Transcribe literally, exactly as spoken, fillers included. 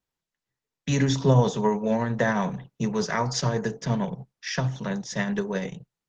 Peter's clothes were worn down. He was outside the tunnel, shuffling sand away.